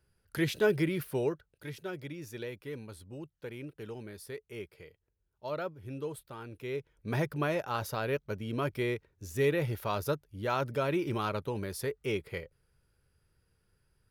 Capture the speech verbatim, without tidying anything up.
کرشنا گری فورٹ کرشنا گری ضلع کے مضبوط ترین قلعوں میں سے ایک ہے اور اب ہندوستان کے محکمہ آثار قدیمہ کے زیر حفاظت یادگاری عمارتوں میں سے ایک ہے۔